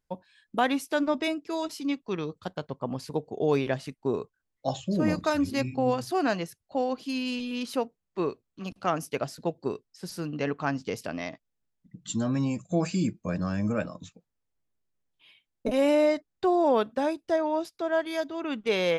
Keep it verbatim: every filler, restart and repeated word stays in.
バリスタの勉強をしに来る方とかもすごく多いらしく、あ、そそういうう感じで、こう、そうなんです。コーヒーショップに関してがすごく進んでる感じでしたね。ちなみにコーヒー一杯何円ぐらいなんですか？えーっと、だいたいオーストラリアドルで